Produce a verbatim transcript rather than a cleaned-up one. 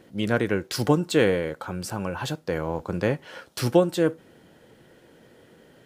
미나리를 두 번째 감상을 하셨대요. 근데 두 번째